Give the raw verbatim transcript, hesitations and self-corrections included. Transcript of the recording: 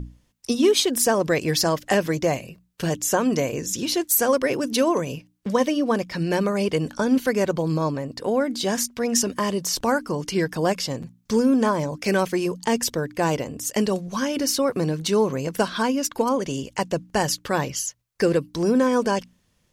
You should celebrate yourself every day, but some days you should celebrate with jewelry. Whether you want to commemorate an unforgettable moment or just bring some added sparkle to your collection, Blue Nile can offer you expert guidance and a wide assortment of jewelry of the highest quality at the best price. Go to Blue Nile dot com.